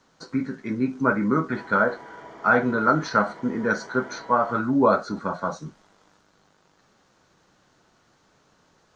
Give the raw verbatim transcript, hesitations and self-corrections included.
Das bietet Enigma die Möglichkeit, eigene Landschaften in der Skriptsprache Lua zu verfassen.